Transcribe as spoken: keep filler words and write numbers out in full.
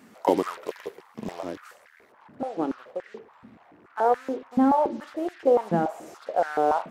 common out of life. Oh, wonderful. Um, now, between play and rust, uh,